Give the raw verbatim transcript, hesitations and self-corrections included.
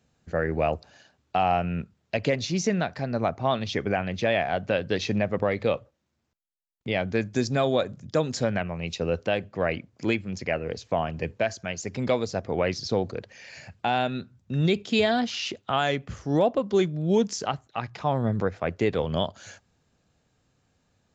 very well. Um, again, she's in that kind of like partnership with Anna Jay that, that should never break up. Yeah, there, there's no don't turn them on each other. They're great. Leave them together. It's fine. They're best mates. They can go their separate ways. It's all good. Um, Nikki Ash, I probably would. I, I can't remember if I did or not.